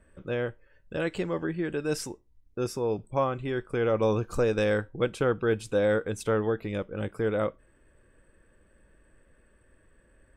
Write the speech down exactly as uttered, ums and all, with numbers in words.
there. Then I came over here to this this little pond here, cleared out all the clay there, went to our bridge there, and started working up, and I cleared out